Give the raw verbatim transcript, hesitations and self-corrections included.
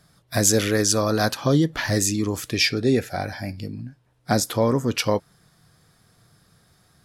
از رذالت‌های پذیرفته شده فرهنگمونه، از تعارف و چاپ